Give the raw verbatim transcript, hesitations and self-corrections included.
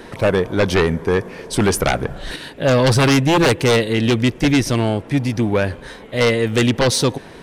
portare la gente sulle strade. Eh, oserei dire che gli obiettivi sono più di due e ve li posso